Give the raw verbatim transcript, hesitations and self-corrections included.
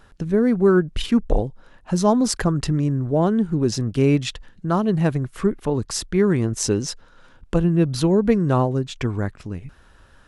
The very word pupil has almost come to mean one who is engaged not in having fruitful experiences, but in absorbing knowledge directly.